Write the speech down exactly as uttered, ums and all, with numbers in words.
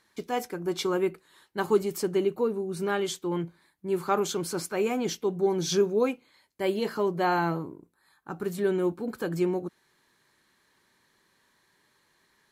Читать, когда человек находится далеко, и вы узнали, что он не в хорошем состоянии, чтобы он живой доехал до определенного пункта, где могут